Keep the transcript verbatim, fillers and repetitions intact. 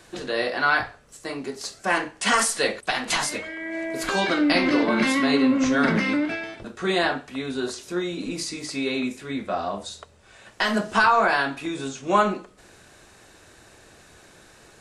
today, and I think it's fantastic! Fantastic! It's called an Engel, and it's made in Germany. The preamp uses three E C C eighty-three valves, and the power amp uses one